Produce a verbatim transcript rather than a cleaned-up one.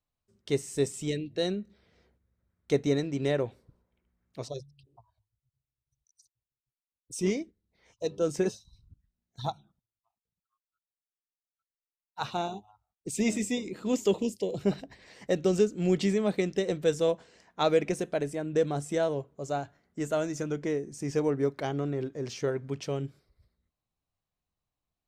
que se sienten que tienen dinero. O sea, ¿sí? Entonces, ajá, ajá. Sí, sí, sí, justo, justo. Entonces, muchísima gente empezó a ver que se parecían demasiado. O sea, y estaban diciendo que sí se volvió canon el, el Shrek buchón.